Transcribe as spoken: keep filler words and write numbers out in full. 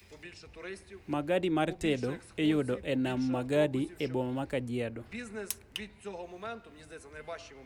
Magadi mar tedo iyudo e nam Magadi e boma ma Kajiado.